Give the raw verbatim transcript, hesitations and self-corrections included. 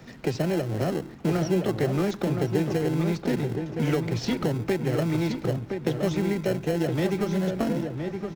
que se han elaborado. Un asunto que no es competencia del Ministerio. Lo que sí compete a la ministra es posibilitar que haya médicos en España.